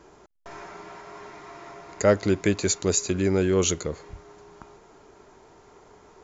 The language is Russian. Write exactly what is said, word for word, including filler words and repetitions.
как лепить из пластилина ежиков